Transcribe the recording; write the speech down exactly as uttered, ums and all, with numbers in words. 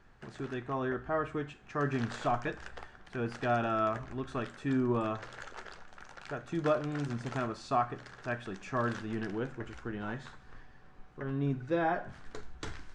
let's see what they call here, power switch charging socket. So it's got uh, looks like two uh, got two buttons and some kind of a socket to actually charge the unit with, which is pretty nice. We're gonna need that.